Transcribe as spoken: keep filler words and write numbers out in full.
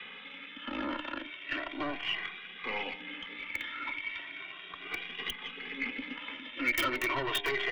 Anytime you get hold of Stacy,